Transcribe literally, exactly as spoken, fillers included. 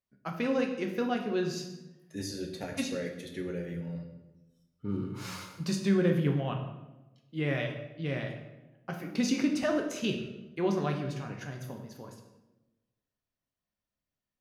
I feel like it feel like it was This is a tax just break. Just do whatever you want. Hmm. just do whatever you want. Yeah, yeah. Because you could tell it's him. It wasn't like he was trying to transform his voice.